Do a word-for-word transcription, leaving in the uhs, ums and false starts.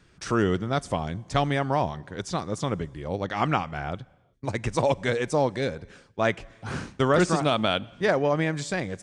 true, then that's fine. Tell me I'm wrong. It's not. That's not a big deal. Like, I'm not mad. Like, it's all good. It's all good. Like, the restaurant Chris is not mad. Yeah. Well, I mean, I'm just saying it's